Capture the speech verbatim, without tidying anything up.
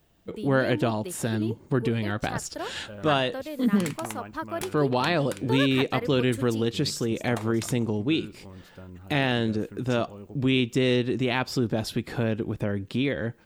we're adults and we're doing our best. But mm-hmm. for a while, we uploaded religiously every single week. And the we did the absolute best we could with our gear.